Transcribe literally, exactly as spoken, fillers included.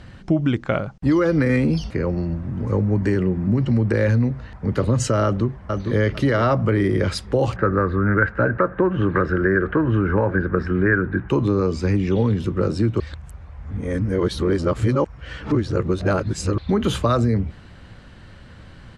pública. E o Enem, que é um, é um modelo muito moderno, muito avançado, é, que abre as portas das universidades para todos os brasileiros, todos os jovens brasileiros de todas as regiões do Brasil. Eu estudei na final, muitos fazem